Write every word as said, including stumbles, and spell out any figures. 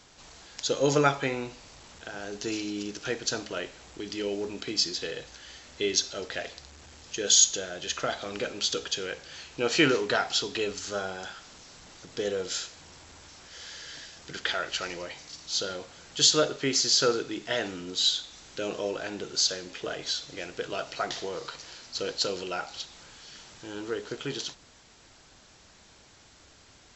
So overlapping uh, the, the paper template with your wooden pieces here is okay. Just uh, just crack on, get them stuck to it. You know, a few little gaps will give uh, a bit of bit of character anyway. So just select the pieces so that the ends don't all end at the same place. Again, a bit like plank work, so it's overlapped. And very quickly, just